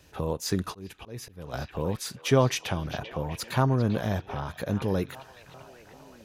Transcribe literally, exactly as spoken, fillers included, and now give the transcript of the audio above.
Airports include Placerville Airport, Georgetown Airport, Cameron Airpark, and Lake